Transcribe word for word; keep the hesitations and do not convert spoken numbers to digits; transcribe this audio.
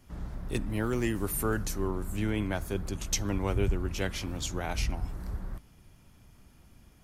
It merely referred to a reviewing method to determine whether the rejection was rational.